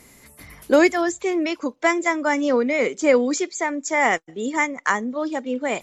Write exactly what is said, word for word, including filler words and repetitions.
로이드 오스틴 미 국방장관이 오늘 제오십삼 차 미한 안보협의회